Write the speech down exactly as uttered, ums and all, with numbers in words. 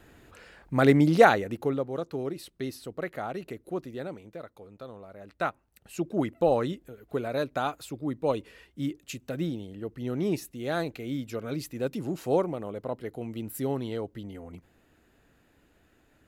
ma le migliaia di collaboratori, spesso precari, che quotidianamente raccontano la realtà, su cui poi, eh, quella realtà su cui poi i cittadini, gli opinionisti e anche i giornalisti da tivù formano le proprie convinzioni e opinioni.